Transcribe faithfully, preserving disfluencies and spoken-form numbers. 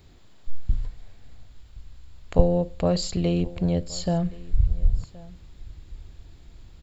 попа слипнется